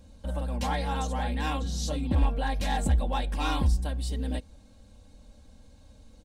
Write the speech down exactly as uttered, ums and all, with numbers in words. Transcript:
The fucking right house right now, just to show you that my black ass like a white clown. This type of shit that make